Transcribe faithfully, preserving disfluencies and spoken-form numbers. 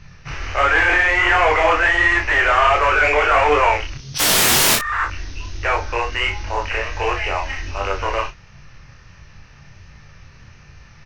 啊，零零一号高升一抵达头前国小胡同。要高升一头前国小，好的，收到。